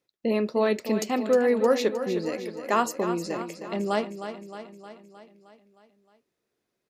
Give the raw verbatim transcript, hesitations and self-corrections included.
They employed contemporary worship music, gospel music, and light.